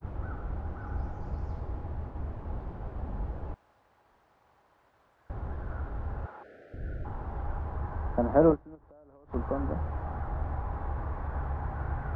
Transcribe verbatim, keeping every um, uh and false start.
كان حلو الفيلم بتاع الهوى سلطان ده.